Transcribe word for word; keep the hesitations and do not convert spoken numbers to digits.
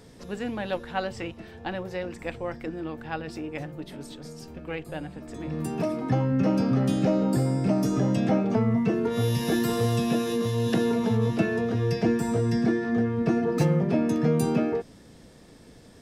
It was in my locality and I was able to get work in the locality again, which was just a great benefit to me.